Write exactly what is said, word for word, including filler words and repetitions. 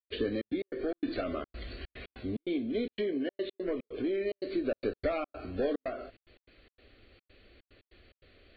se ne bije po ulicama, mi ničim nećemo doprinijeti da se ta borba